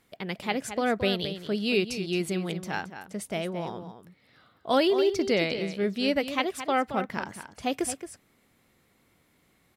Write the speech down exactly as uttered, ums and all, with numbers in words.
and a Cat Explorer beanie for you to use in winter to stay warm. All you need to do is review the Cat Explorer podcast, take a